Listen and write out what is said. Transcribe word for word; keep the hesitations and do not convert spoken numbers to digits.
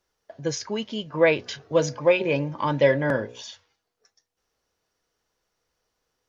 The squeaky grate was grating on their nerves.